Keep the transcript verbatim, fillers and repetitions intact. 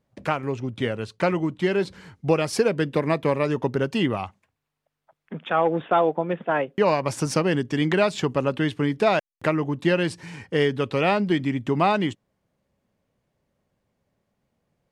Carlos Gutierrez. Carlo Gutierrez, buonasera e bentornato a Radio Cooperativa. Ciao Gustavo, come stai? Io abbastanza bene, ti ringrazio per la tua disponibilità. Carlo Gutierrez è dottorando in diritti umani.